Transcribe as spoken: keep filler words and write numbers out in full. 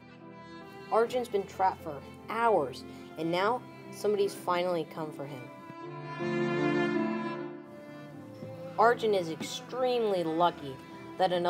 Arjun's been trapped for hours, and now somebody's finally come for him. Arjun is extremely lucky that another